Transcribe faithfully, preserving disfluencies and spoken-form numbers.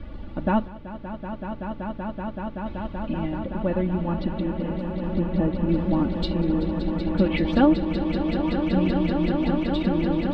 about and whether you want to do this because you want to coach yourself,